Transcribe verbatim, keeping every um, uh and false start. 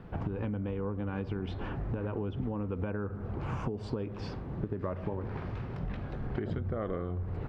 the M M A organizers that that was one of the better full slates that they brought forward. They sent out a